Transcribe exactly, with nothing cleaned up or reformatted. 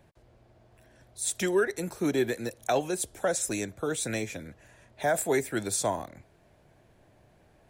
Stewart included an Elvis Presley impersonation halfway through the song.